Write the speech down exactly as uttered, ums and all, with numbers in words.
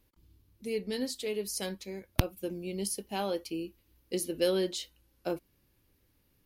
The administrative centre of the municipality is the village of Husum.